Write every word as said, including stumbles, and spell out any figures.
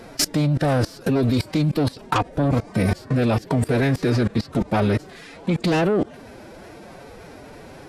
distintas, los distintos aportes de las conferencias episcopales. Y claro,